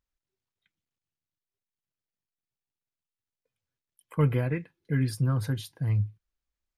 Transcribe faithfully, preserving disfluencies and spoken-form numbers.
Forget it, there is no such thing.